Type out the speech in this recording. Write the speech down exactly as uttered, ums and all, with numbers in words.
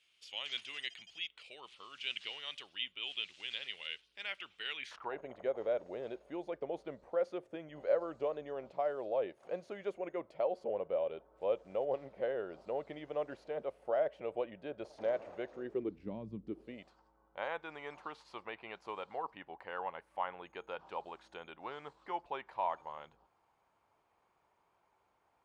It's fine than doing a complete core purge and going on to rebuild and win anyway. And after barely scraping together that win, it feels like the most impressive thing you've ever done in your entire life. And so you just want to go tell someone about it. But no one cares. No one can even understand a fraction of what you did to snatch victory from the jaws of defeat. And in the interests of making it so that more people care when I finally get that double extended win, go play Cogmind.